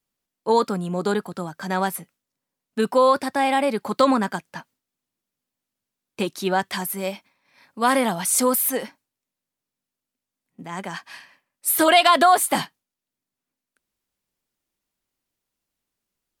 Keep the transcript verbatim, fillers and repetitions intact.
王都に戻ることはかなわず、武功をたたえられることもなかった。敵は多勢、我らは少数。だが、それがどうした。